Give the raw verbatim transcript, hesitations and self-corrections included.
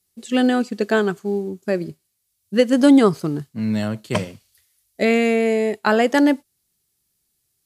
Τους λένε όχι ούτε καν αφού φεύγει. Δεν, δεν το νιώθουν. Ναι, οκ. Okay. Ε, αλλά ήταν